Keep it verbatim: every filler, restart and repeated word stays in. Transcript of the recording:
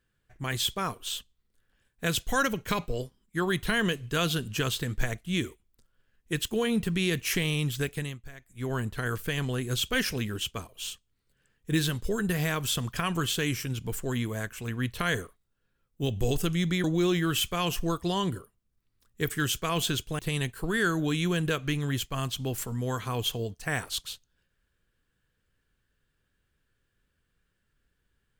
my spouse. As part of a couple, your retirement doesn't just impact you. It's going to be a change that can impact your entire family, especially your spouse. It is important to have some conversations before you actually retire. Will both of you be, or will your spouse work longer? If your spouse is planning a career, will you end up being responsible for more household tasks?